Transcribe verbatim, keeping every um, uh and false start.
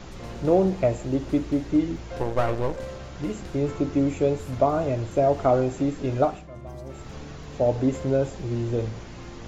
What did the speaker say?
Known as liquidity providers, these institutions buy and sell currencies in large amounts for business reasons.